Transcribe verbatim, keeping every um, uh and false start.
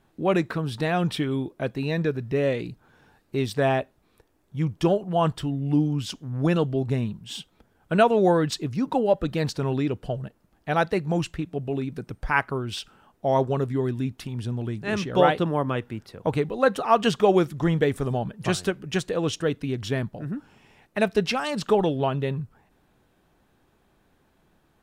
what it comes down to at the end of the day is that you don't want to lose winnable games. In other words, if you go up against an elite opponent, and I think most people believe that the Packers are one of your elite teams in the league this and year, right? And Baltimore might be too. Okay, but let's. I'll just go with Green Bay for the moment, just Fine. to just to illustrate the example. Mm-hmm. And if the Giants go to London